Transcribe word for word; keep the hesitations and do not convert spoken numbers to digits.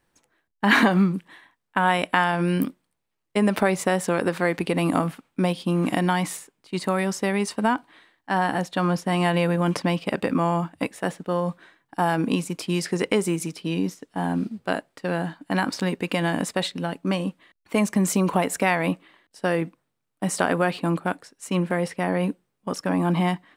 Um, I am in the process, or at the very beginning, of making a nice tutorial series for that. Uh, as John was saying earlier, we want to make it a bit more accessible, um, easy to use, because it is easy to use, um, but to a, an absolute beginner, especially like me, things can seem quite scary. So I started working on Crux. It seemed very scary. What's going on here?